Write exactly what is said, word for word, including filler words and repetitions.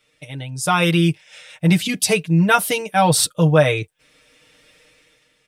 and anxiety. And if you take nothing else away,